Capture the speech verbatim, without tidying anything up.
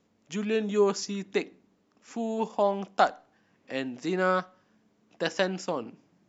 Julian Yeo See Teck Foo Hong Tatt and Zena Tessensohn